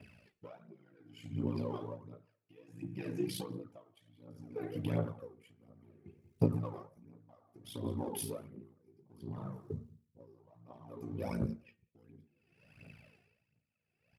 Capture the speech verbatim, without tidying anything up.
Ben de öyle düşündüm o zamanlarda. Gezdik gezdik sonra tam çıkacağız. Dediler ki gel bakalım şuradan bir tadına baktım. Baktım sonra otuzar milyon dedik. O zaman o zaman anladım yani.